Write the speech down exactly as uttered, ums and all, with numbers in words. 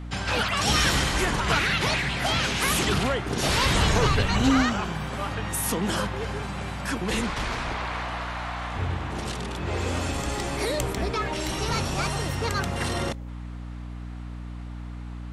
Great. Perfect. そんなごめん。普段世話になっていても